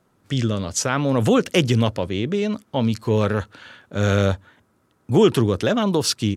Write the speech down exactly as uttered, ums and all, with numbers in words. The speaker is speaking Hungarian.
pillanat számomra. Volt egy nap a vé bén, amikor uh, gólt rúgott Lewandowski,